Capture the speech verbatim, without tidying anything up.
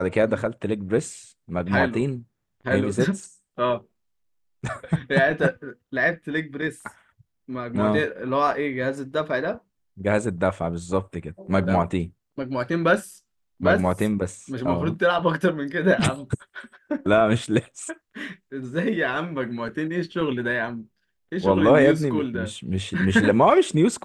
بعد كده دخلت ليج بريس حلو. مجموعتين، هيفي حلو. سيتس. اه يعني انت لعبت ليج بريس مجموعتين، اه، اللي هو ايه، جهاز الدفع ده؟ جهاز الدفع بالظبط كده، ده مجموعتين. مجموعتين بس؟ بس مجموعتين بس، مش المفروض اه. تلعب اكتر من كده يا عم؟ لا مش لسه. ازاي يا عم مجموعتين؟ ايه الشغل ده يا عم؟ ايه شغل والله يا النيو ابني م- سكول ده؟ مش مش مش لا، ما هو مش نيو